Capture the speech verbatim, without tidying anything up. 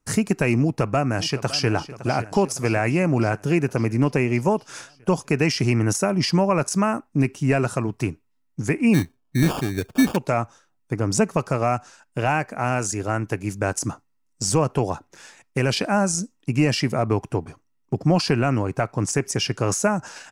חיק את העימות הבא מהשטח שלה, לעקוץ ולאיים ולהטריד את המדינות היריבות, תוך כדי שהיא מנסה לשמור על עצמה נקייה לחלוטין. ואם מישהו יתקיף אותה, וגם זה כבר קרה, רק אז איראן תגיב בעצמה. זו התורה. אלא שאז הגיע שבעה באוקטובר. וכמו שלנו הייתה קונספציה שקרסה,